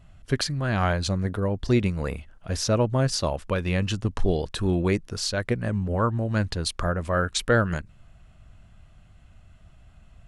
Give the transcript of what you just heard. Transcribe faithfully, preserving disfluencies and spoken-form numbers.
Fixing my eyes on the girl pleadingly, I settled myself by the edge of the pool to await the second and more momentous part of our experiment.